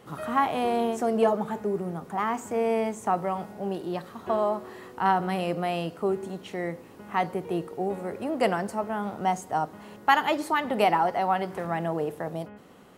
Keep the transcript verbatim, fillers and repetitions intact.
kakain. So, hindi ako makaturo ng classes. Sobrang umiiyak ako. Uh, my, my co-teacher had to take over. Yung ganon, sobrang messed up. Parang I just wanted to get out. I wanted to run away from it.